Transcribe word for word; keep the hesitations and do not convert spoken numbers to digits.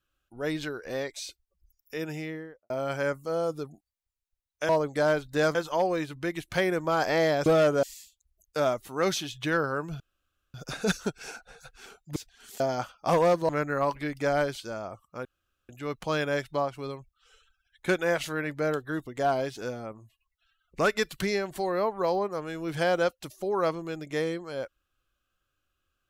Razor X in here. I have uh, the all them guys. Dev, as always, the biggest pain in my ass, but uh, uh, Ferocious Germ. but, uh, I love them, and they're all good guys. Uh, I enjoy playing Xbox with them. Couldn't ask for any better group of guys. Um, I'd like to get the P M four L rolling. I mean, we've had up to four of them in the game at